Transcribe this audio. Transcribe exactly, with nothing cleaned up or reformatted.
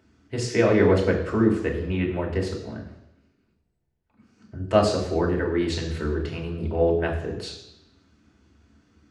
His failure was but proof that he needed more discipline, and thus afforded a reason for retaining the old methods.